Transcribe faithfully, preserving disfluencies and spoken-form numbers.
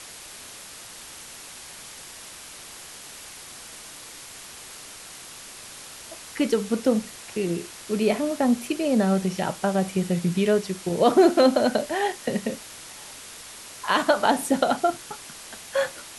그죠? 보통 그 우리 항상 티비에 나오듯이 아빠가 뒤에서 이렇게 밀어주고 아 맞아.